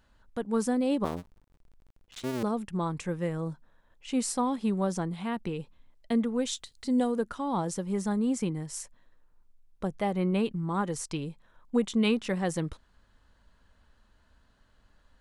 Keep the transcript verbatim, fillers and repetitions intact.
but was unable. She loved Montraville. She saw he was unhappy, and wished to know the cause of his uneasiness. But that innate modesty which nature has implanted